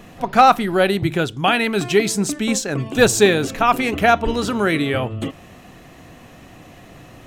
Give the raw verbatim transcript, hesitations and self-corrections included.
A coffee ready because my name is Jason Spiess and this is Coffee and Capitalism Radio.